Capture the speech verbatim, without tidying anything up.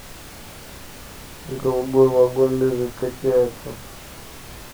Голубой вагон лежит, качается.